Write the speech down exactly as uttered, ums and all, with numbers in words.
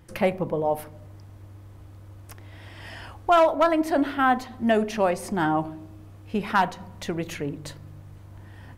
capable of. Well, Wellington had no choice now. He had to retreat.